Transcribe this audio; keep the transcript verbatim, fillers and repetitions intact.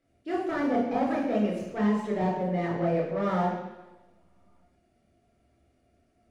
You'll find that everything is plastered up in that way abroad.